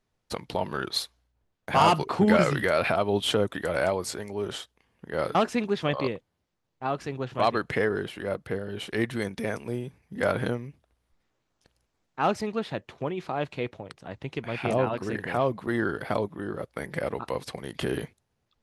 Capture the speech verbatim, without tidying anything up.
some plumbers. Bob Havel, we got we Cousy. got Havlicek, we got Alex English, we got Alex English might be uh, it. Alex English might be. Robert Parrish, we got Parrish, Adrian Dantley, we got him. Alex English had twenty-five k points. I think it might be an Hal Alex Greer, English. Hal Greer, Hal Greer, I think had Uh, above twenty K.